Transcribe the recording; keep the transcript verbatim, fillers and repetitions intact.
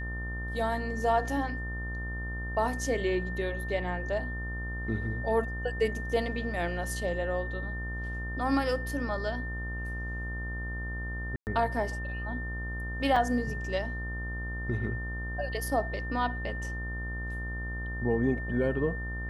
Yani zaten Bahçeli'ye gidiyoruz genelde. Hı hı. Orada da dediklerini bilmiyorum nasıl şeyler olduğunu. Normal oturmalı, Hı arkadaşlarımla. Biraz müzikli. hı. hı. Öyle sohbet, muhabbet. Bowling, bilardo.